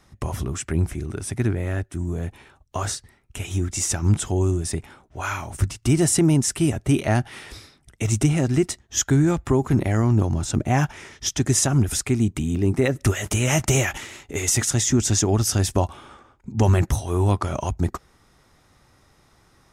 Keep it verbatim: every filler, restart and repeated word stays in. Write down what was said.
Buffalo Springfield, og så kan det være, at du øh, også kan hive de samme tråde ud og sige, wow, fordi det, der simpelthen sker, det er, at i det her lidt skøre Broken Arrow-nummer, som er stykket sammen af forskellige dele, det er, du, det er der, øh, seksogtres, syvogtres, otteogtres, hvor, hvor man prøver at gøre op med